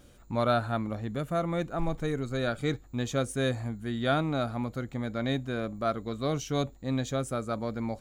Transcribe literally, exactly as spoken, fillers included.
ما را همراهی بفرمایید. اما طی روزهای اخیر نشست وین همونطور که می‌دانید برگزار شد. این نشست از ابعاد